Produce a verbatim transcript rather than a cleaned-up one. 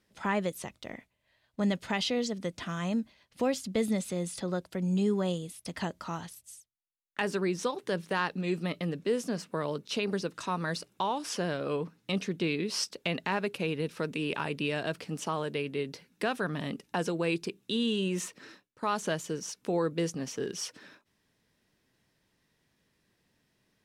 private sector, when the pressures of the time forced businesses to look for new ways to cut costs. As a result of that movement in the business world, chambers of commerce also introduced and advocated for the idea of consolidated government as a way to ease processes for businesses.